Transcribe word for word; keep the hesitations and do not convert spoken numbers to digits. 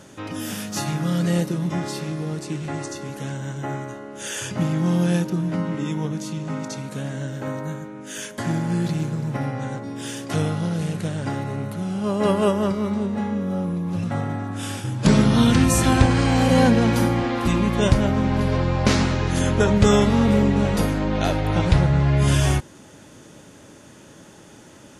지원해도 지워지지가 않아 미워해도 미워지지가 않아 그리움만 더해가는 걸 너를 사랑하기가 난 너무나 아파